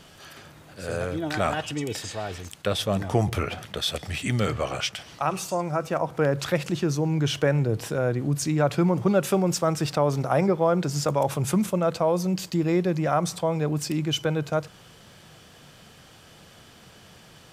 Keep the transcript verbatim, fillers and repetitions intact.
Äh, klar, das war ein Kumpel. Das hat mich immer überrascht. Armstrong hat ja auch beträchtliche Summen gespendet. Die U C I hat hundertfünfundzwanzigtausend eingeräumt. Es ist aber auch von fünfhunderttausend die Rede, die Armstrong der U C I gespendet hat.